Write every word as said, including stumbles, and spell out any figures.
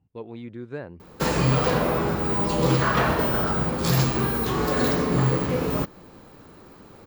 What will you do then?